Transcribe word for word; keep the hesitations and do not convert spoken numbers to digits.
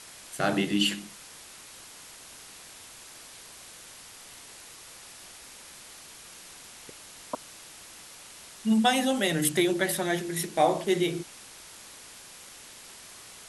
sabe? Eles mais ou menos tem um personagem principal que ele